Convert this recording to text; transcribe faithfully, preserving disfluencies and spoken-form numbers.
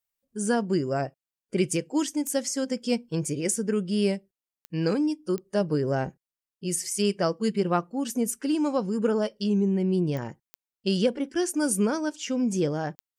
Забыла. Третьекурсница все-таки, интересы другие. Но не тут-то было. Из всей толпы первокурсниц Климова выбрала именно меня. И я прекрасно знала, в чем дело.